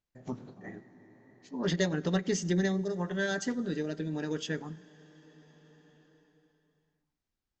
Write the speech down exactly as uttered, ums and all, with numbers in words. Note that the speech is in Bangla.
ও সেটাই, মানে তোমার কি জীবনে এমন কোনো ঘটনা আছে বন্ধু যেগুলো তুমি মনে করছো এখন?